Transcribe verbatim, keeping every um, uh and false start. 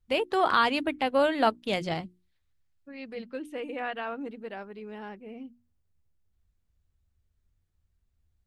दे तो आर्यभट्ट को लॉक किया जाए। तो ये बिल्कुल सही है, और आप मेरी बराबरी में आ गए।